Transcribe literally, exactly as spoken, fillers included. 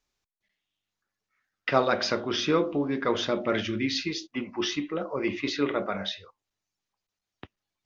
Que l'execució pugui causar perjudicis d'impossible o difícil reparació.